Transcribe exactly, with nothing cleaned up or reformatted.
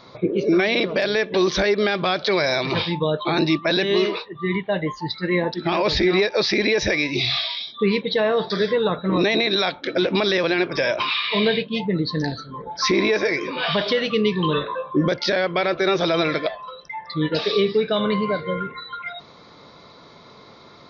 नहीं पहले पुलिस आई, मैं बाद चो आया। हाँ जी पहले जी सिस्टर है हाँ वो सीरीयस वो सीरीयस हैगी जी। ਤੁਸੀਂ ਪਹੁੰਚਾਇਆ ਹਸਪਤਾਲ ਤੇ ਲੱਕਣ ਵਾਸਤੇ? ਨਹੀਂ ਨਹੀਂ ਲੱਕ ਮਹੱਲੇ ਵਾਲਿਆਂ ਨੇ ਪਹੁੰਚਾਇਆ। ਉਹਨਾਂ ਦੀ ਕੀ ਕੰਡੀਸ਼ਨ ਹੈ? ਸੀਰੀਅਸ ਹੈ। ਬੱਚੇ ਦੀ ਕਿੰਨੀ ਉਮਰ ਹੈ? ਬੱਚਾ ਬਾਰਾਂ ਤੇਰਾਂ ਸਾਲਾਂ ਦਾ ਲੜਕਾ। ਠੀਕ ਹੈ ਤੇ ਇਹ ਕੋਈ ਕੰਮ ਨਹੀਂ ਕਰਦਾ ਜੀ?